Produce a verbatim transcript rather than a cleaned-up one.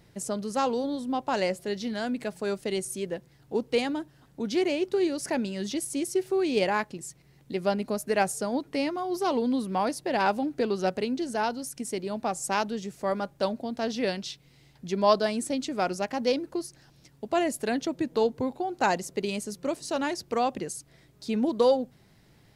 atenção dos alunos, uma palestra dinâmica foi oferecida. O tema, o direito e os caminhos de Sísifo e Heracles. Levando em consideração o tema, os alunos mal esperavam pelos aprendizados que seriam passados de forma tão contagiante. De modo a incentivar os acadêmicos, o palestrante optou por contar experiências profissionais próprias, que mudou